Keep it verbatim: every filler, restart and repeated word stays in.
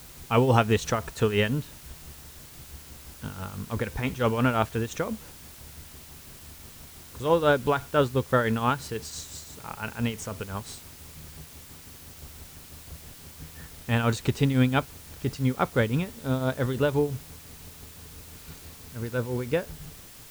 I will have this truck till the end. Um, I'll get a paint job on it after this job. Because although black does look very nice, it's I, I need something else. And I'll just continuing up, continue upgrading it uh, every level, every level we get.